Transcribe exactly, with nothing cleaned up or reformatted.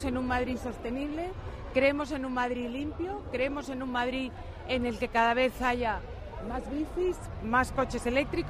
En un Madrid sostenible, creemos en un Madrid limpio, creemos en un Madrid en el que cada vez haya más bicis, más coches eléctricos.